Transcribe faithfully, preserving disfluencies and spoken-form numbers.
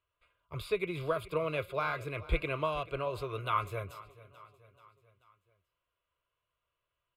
I'm sick of these refs throwing their flags and then picking them up and all this other nonsense.